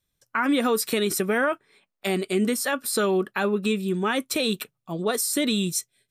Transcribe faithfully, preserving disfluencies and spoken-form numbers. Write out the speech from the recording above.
I'm your host, Kenny Severa, and in this episode, I will give you my take on what cities